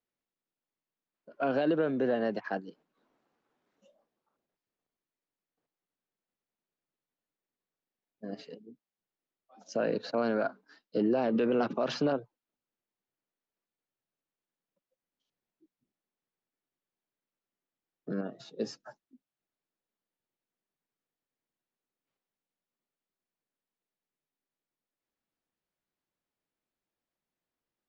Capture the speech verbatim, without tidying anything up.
غالبا بلا نادي حاليا. ماشي. طيب ثواني بقى، اللاعب ده بيلعب في أرسنال؟ ماشي اسأل.